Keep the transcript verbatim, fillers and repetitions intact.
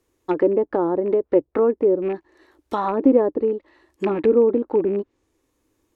മകൻ്റെ കാറിൻ്റെ പെട്രോൾ തീർന്ന് പാതിരാത്രിയിൽ നടു റോഡിൽ കുടുങ്ങി.